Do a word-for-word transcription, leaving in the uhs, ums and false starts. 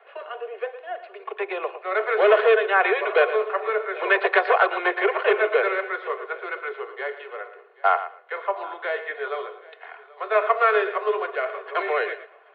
Ousmane Antoine vingt et un ci biñ ko tegee loxo wala xëy na ñaar yooyu du benn mu nekk kaso ak mu nekk këram xëy na du benn répression bi daf répression bi gars yi ciy farante ah kenn xamul lu gars yi génnee lan la man daal xam naa ne am na lu ma jaaxal mooy